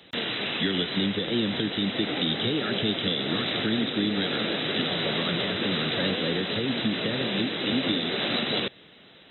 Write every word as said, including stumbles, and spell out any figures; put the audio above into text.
You're listening to A M thirteen sixty K R K K, Rock Springs, Green River, and also broadcasting on translator K two seven H T V.